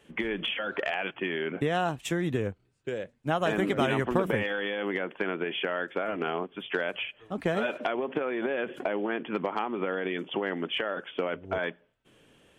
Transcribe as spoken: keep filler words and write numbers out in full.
good shark attitude. Yeah, sure you do. Yeah. Now that and, I think about you know, it, you're from perfect. From the Bay Area, we got San Jose Sharks. I don't know. It's a stretch. Okay. But I will tell you this. I went to the Bahamas already and swam with sharks, so I, I